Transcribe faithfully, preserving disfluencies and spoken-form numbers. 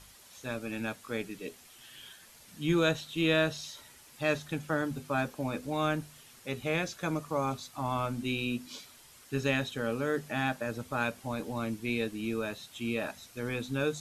seven and upgraded it. U S G S has confirmed the five point one. It has come across on the Disaster Alert app as a five point one via the U S G S. There is no